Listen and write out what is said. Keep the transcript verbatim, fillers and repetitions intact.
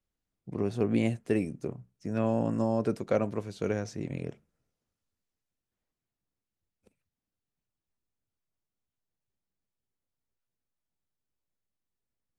Un profesor bien estricto. Si no, no te tocaron profesores así, Miguel.